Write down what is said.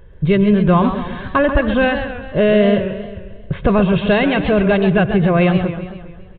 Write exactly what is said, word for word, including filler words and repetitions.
Dzienny Dom, ale także stowarzyszenia czy organizacje działające